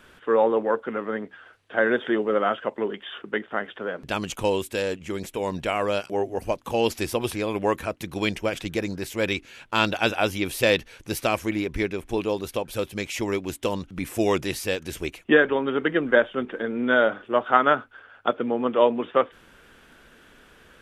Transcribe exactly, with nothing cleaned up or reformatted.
for all the work and everything tirelessly over the last couple of weeks. A big thanks to them. Damage caused uh, during Storm Dara were, were what caused this. Obviously a lot of work had to go into actually getting this ready, and as as you've said, the staff really appeared to have pulled all the stops out to make sure it was done before this uh, this week. Yeah, Don, there's a big investment in uh, Lough Hanna at the moment, almost